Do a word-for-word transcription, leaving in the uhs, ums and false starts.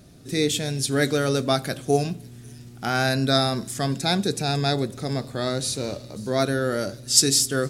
Patients regularly back at home, and um, from time to time I would come across a, a brother or a sister